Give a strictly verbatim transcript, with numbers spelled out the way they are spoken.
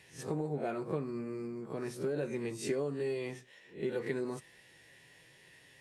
Es como jugaron con, con esto de las dimensiones y lo que nos mostraron